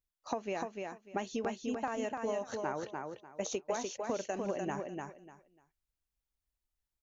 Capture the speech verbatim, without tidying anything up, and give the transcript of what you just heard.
Cofia, Cofia, mae hi wedi dau o'r gloch nawr, felly gwell cwrdd â nhw yna.